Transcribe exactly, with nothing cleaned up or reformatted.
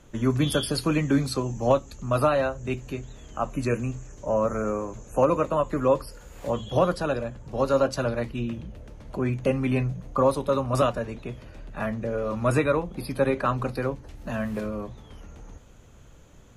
You've been successful in doing so. बहुत मजा आया देख के आपकी जर्नी, और फॉलो करता हूँ आपके व्लॉग्स और बहुत अच्छा लग रहा है, बहुत ज्यादा अच्छा लग रहा है कि कोई टेन मिलियन क्रॉस होता है तो मजा आता है देख के। एंड uh, मजे करो, इसी तरह काम करते रहो एंड uh,